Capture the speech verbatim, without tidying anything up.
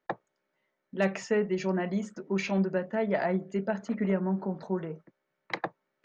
L'accès des journalistes au champ de bataille a été particulièrement contrôlé.